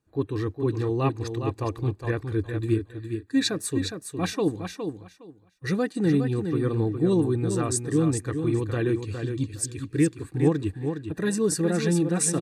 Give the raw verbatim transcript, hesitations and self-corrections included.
Кот уже поднял лапу, чтобы толкнуть приоткрытую дверь. «Кыш отсюда! Пошел вон! Пошел вон!» Животина лениво повернул голову, и на заостренной, как у его далеких египетских предков, морде отразилось выражение досады.